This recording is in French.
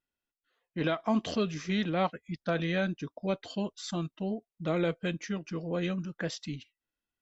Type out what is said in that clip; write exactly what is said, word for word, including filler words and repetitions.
Il a introduit l'art italien du quattrocento dans la peinture du royaume de Castille.